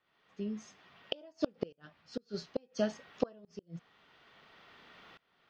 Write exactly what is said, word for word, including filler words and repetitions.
Hastings era soltera, sus sospechas fueron silenciadas.